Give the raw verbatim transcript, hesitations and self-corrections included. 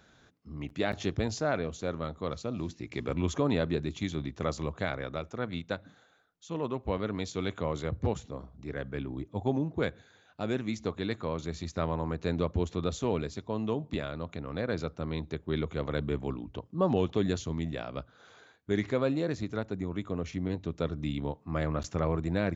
Mi piace pensare, osserva ancora Sallusti, che Berlusconi abbia deciso di traslocare ad altra vita solo dopo aver messo le cose a posto, direbbe lui, o comunque aver visto che le cose si stavano mettendo a posto da sole, secondo un piano che non era esattamente quello che avrebbe voluto, ma molto gli assomigliava. Per il Cavaliere si tratta di un riconoscimento tardivo, ma è una straordinaria